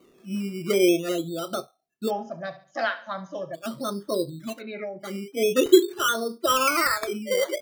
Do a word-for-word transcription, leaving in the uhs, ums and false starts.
มีโรงอะไรเงี้ยแบบโรงสำหรับสละความโสดแบบเอาความโสดเข้าไปในโรงตอนนี้กูไม่ขึ้นคาแล้วจ้าอะไรเงี้ย